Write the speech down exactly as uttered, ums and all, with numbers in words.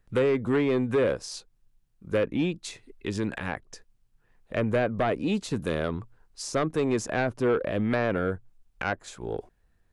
They agree in this, that each is an act, and that by each of them something is after a manner actual.